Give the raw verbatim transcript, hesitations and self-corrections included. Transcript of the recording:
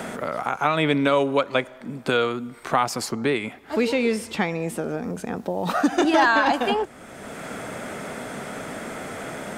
uh, I don't even know what like the process would be. We should use Chinese as an example. Yeah, I think